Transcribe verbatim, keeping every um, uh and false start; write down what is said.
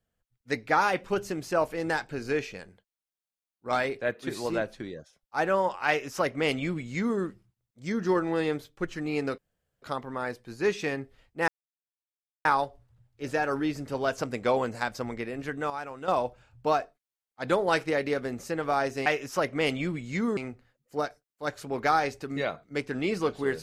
the guy puts himself in that position, right? That too. Well, that too. Yes. I don't. I. It's like, man, you, you, you, Jordan Williams, put your knee in the compromised position. Now, now, is that a reason to let something go and have someone get injured? No, I don't know. But I don't like the idea of incentivizing. It's like, man, you, you, flex, flexible guys to yeah. make their knees look Absolutely. weird.